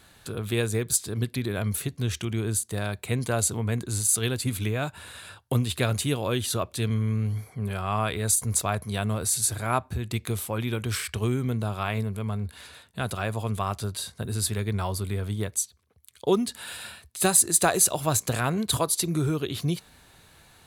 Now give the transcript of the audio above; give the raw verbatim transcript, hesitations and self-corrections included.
Wer selbst Mitglied in einem Fitnessstudio ist, der kennt das. Im Moment ist es relativ leer und ich garantiere euch, so ab dem ja, ersten, zweiten Januar ist es rappeldicke voll. Die Leute strömen da rein und wenn man ja, drei Wochen wartet, dann ist es wieder genauso leer wie jetzt. Und das ist, da ist auch was dran, trotzdem gehöre ich nicht